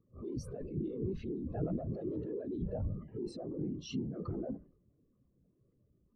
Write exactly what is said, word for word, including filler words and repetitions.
vista che viene finita la battaglia della vita, e sono vicino con la